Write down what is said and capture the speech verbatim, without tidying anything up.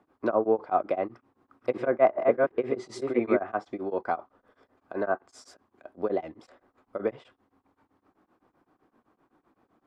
not a walkout again. If I get if it's a screamer, it has to be a walkout, and that's Willems. Rubbish.